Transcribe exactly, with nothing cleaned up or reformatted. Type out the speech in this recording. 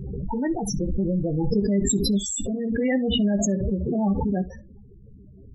Rekomendacje, które będą tutaj przecież orientujemy się na certyfikat, akurat